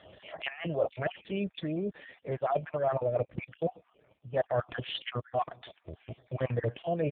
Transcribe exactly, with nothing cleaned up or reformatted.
And what's nice too is I've been around a lot of people that are distraught when their twenty